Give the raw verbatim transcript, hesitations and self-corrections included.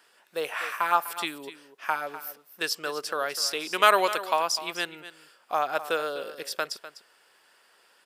They have to have this militarized state, no matter what the cost, even uh, at the expense